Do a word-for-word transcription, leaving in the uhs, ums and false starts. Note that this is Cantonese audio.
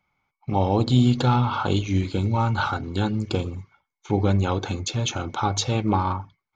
我依家喺愉景灣蘅欣徑，附近有停車場泊車嗎